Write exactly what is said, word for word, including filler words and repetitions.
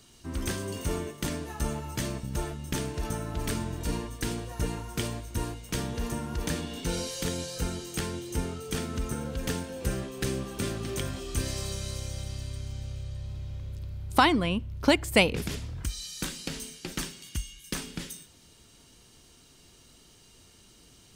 Finally, click Save.